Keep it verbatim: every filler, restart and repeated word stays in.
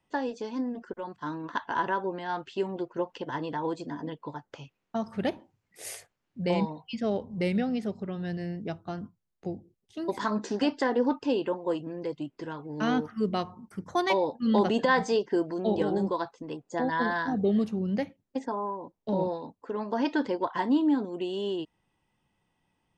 사이즈 한 그런 방 하- 알아보면 비용도 그렇게 많이 나오지는 않을 것 같아. 아, 그래? 네 어, 명이서, 네 명이서 그러면은 약간, 뭐, 뭐 킹스, 방 두 개짜리 호텔 이런 거 있는 데도 아, 있더라고. 그 막, 그 어, 커넥룸 어, 같은 거. 미닫이 그 문 여는 어어어. 거 같은 데 어, 어, 어, 있잖아. 너무 좋은데? 해서, 어, 어, 그런 거 해도 되고, 아니면 우리